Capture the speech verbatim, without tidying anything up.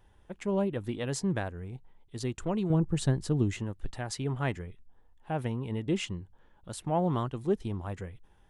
Electrolyte of the Edison battery is a twenty-one percent solution of potassium hydrate, having, in addition, a small amount of lithium hydrate.